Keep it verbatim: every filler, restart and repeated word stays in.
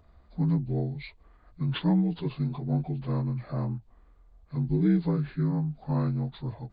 when it blows, and tremble to think of Uncle Dan and Ham, and believe I hear him crying out for help.